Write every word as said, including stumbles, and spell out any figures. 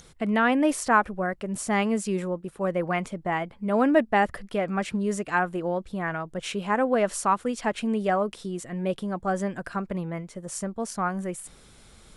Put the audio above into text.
At nine, they stopped work and sang as usual before they went to bed. No one but Beth could get much music out of the old piano, but she had a way of softly touching the yellow keys and making a pleasant accompaniment to the simple songs they sang.